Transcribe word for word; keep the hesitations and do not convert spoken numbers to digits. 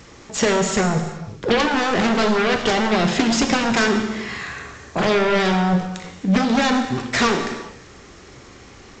taget sig ord med. Han var jo også gerne være fysiker engang. Og øh, William Krank